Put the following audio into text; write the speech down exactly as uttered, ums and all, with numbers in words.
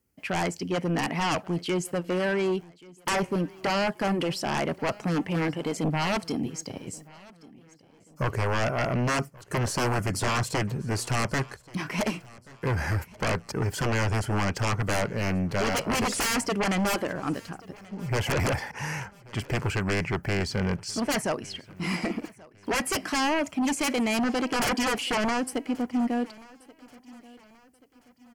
tries to give them that help, which is the very, I think, dark underside of what Planned Parenthood is involved in these days. Okay, well, I, I'm not going to say we've exhausted this topic. Okay. But we have so many other things we want to talk about, and... Uh, we've, we've exhausted one another on the topic. That's right. Just people should read your piece, and it's... Well, that's always true. What's it called? Can you say the name of it again? Or do you have show notes that people can go to?